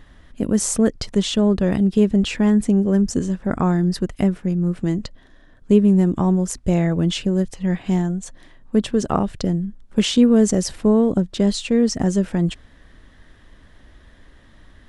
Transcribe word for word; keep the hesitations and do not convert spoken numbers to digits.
It was slit to the shoulder and gave entrancing glimpses of her arms with every movement, leaving them almost bare when she lifted her hands, which was often, for she was as full of gestures as a French.